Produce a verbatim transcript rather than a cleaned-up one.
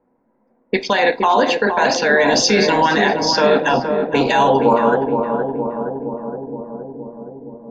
He played a college professor in a season one episode of The L Word.